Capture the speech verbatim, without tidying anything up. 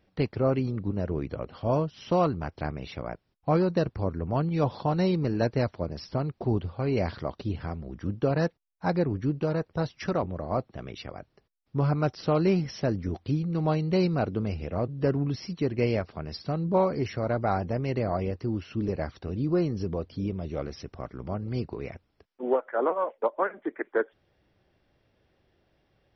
تکرار این گونه رویدادها سوال مطرح می شود: آیا در پارلمان یا خانه ملت افغانستان کودهای اخلاقی هم وجود دارد؟ اگر وجود دارد پس چرا مراعات نمی شود؟ محمد صالح سلجوقی نماینده مردم هرات در اولوسی جرگه افغانستان با اشاره به عدم رعایت اصول رفتاری و انضباطی مجالس پارلمان می گوید: وکلا با آنچه که